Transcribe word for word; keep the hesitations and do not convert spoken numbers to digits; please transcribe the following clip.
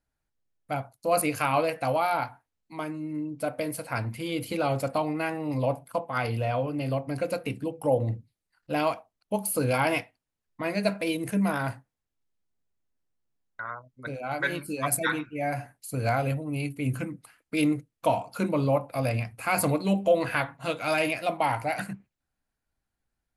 แบบตัวสีขาวเลยแต่ว่ามันจะเป็นสถานที่ที่เราจะต้องนั่งรถเข้าไปแล้วในรถมันก็จะติดลูกกรงแล้วพวกเสือเนี่ยมันก็จะปีนขึ้นมาอ่าเหมือนเสือเป็นมีเสือไซบีเรียเสืออะไรพวกนี้ปีนขึ้นปีนเกาะขึ้นบนรถอะไรเงี้ยถ้าสมมติลูกกรงหักเหิกอะไรเงี้ยลำบากแล้ว